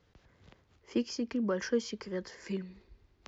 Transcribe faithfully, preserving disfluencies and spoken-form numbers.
фиксики большой секрет фильм